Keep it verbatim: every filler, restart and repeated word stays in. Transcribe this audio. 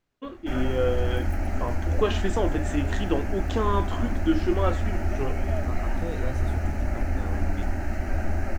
Et heu, enfin, pourquoi je fais ça en fait? C'est écrit dans aucun truc de chemin à suivre, tu vois? A après, là, c'est surtout que tu parles d'un métro.